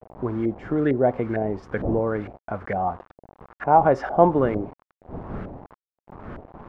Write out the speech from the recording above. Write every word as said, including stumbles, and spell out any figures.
when you truly recognize the glory of God. How has humbling